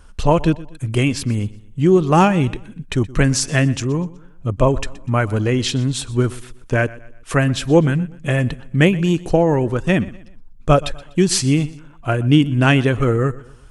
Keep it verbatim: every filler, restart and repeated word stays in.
plotted against me. You lied to Prince Andrew about my relations with that French woman and made me quarrel with him. But you see, I need neither her